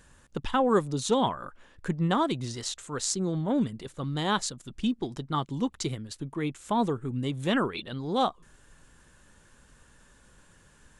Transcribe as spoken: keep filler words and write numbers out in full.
The power of the Tsar could not exist for a single moment if the mass of the people did not look to him as the great father whom they venerate and love.